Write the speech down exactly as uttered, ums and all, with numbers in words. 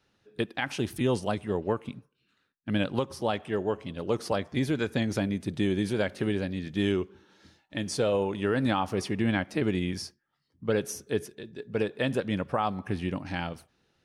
it actually feels like you're working. I mean, it looks like you're working. It looks like these are the things I need to do. These are the activities I need to do. And so you're in the office, you're doing activities, but it's it's it, but it ends up being a problem because you don't have